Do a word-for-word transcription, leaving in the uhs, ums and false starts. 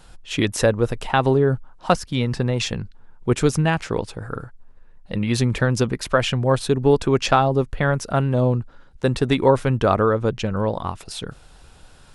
she had said with a cavalier, husky intonation, which was natural to her, and using turns of expression more suitable to a child of parents unknown than to the orphaned daughter of a general officer.